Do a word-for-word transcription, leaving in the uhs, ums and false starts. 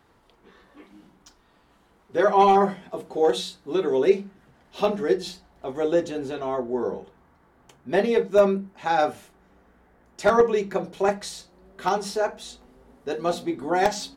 There are, of course, literally, hundreds of religions in our world. Many of them have terribly complex concepts that must be grasped